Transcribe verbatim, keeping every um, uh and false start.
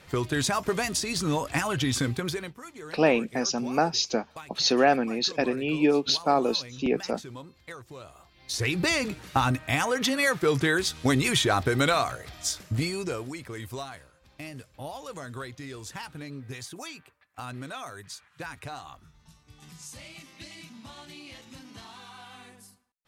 Filters help prevent seasonal allergy symptoms and improve your claim as a master of ceremonies at the New York's Palace Theater. Save big on allergen air filters when you shop at Menards. View the weekly flyer and all of our great deals happening this week on Menards dot com. Save big money at Menards.